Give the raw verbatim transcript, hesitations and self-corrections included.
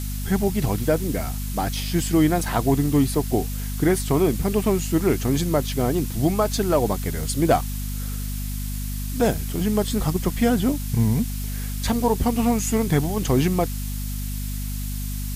회복이 더디다든가 마취 실수로 인한 사고 등도 있었고 그래서 저는 편도선 수술을 전신 마취가 아닌 부분 마취를 하고 받게 되었습니다. 네, 전신 마취는 가급적 피하죠. 음. 참고로 편도선 수술은 대부분 전신 마